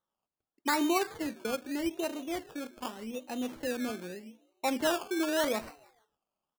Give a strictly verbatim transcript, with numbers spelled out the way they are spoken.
Mae modd gwybod neu gerdded trwy'r cae yn y lle newydd, ond ewch nôl eich